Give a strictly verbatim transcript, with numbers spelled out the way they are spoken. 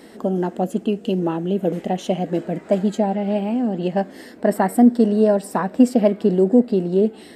corona positive के मामले वडोदरा शहर में बढ़ते ही जा रहे हैं और यह प्रशासन के लिए और साथ ही शहर के लोगों के लिए